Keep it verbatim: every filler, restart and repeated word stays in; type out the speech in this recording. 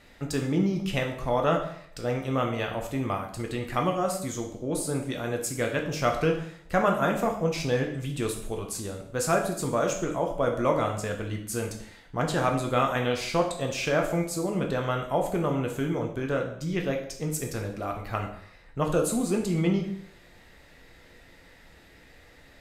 Mini-Camcorder drängen immer mehr auf den Markt. Mit den Kameras, die so groß sind wie eine Zigarettenschachtel, kann man einfach und schnell Videos produzieren, weshalb sie zum Beispiel auch bei Bloggern sehr beliebt sind. Manche haben sogar eine Shot-and-Share-Funktion, mit der man aufgenommene Filme und Bilder direkt ins Internet laden kann. Noch dazu sind die Mini